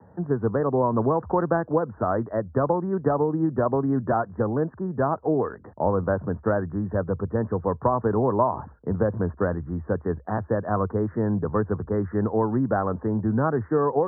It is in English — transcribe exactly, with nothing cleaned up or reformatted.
is available on the Wealth Quarterback website at w w w dot jelinsky dot org. All investment strategies have the potential for profit or loss. Investment strategies such as asset allocation, diversification, or rebalancing do not assure or